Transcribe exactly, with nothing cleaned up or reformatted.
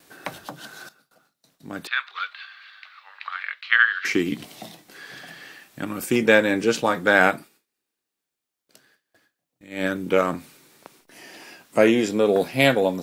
my template or my uh, carrier sheet. I'm going to feed that in just like that. And um, if I use a little handle on the